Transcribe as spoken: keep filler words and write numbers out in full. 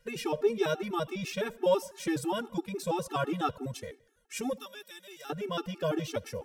મારી શોપિંગ યાદીમાંથી Chef Boss Schezwan cooking sauce કાઢી નાખવું છે, શું તમે તેને યાદીમાંથી કાઢી શકશો?